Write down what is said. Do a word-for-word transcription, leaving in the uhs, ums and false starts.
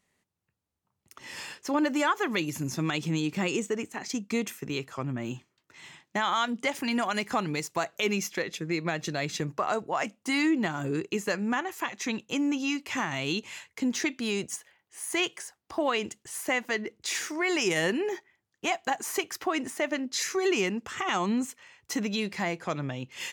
So one of the other reasons for making the U K is that it's actually good for the economy. Now, I'm definitely not an economist by any stretch of the imagination, but what I do know is that manufacturing in the U K contributes six point seven trillion, yep, that's six point seven trillion pounds to the U K economy.